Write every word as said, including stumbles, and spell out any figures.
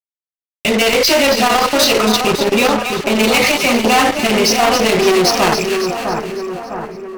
El derecho del trabajo se constituyó en el eje central del estado del bienestar.